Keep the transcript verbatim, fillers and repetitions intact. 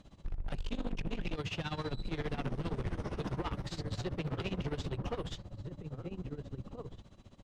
A huge meteor shower appeared out of nowhere, with rocks zipping dangerously close, zipping dangerously close.